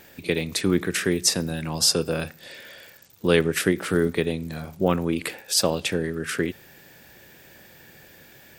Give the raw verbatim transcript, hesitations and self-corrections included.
getting two-week retreats, and then also the lay retreat crew getting a one-week solitary retreat.